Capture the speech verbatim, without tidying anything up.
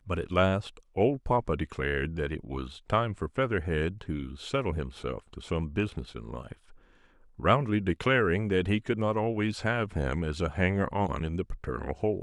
But at last old Papa declared that it was time for Featherhead to settle himself to some business in life, roundly declaring that he could not always have him as a hanger-on in the paternal hole.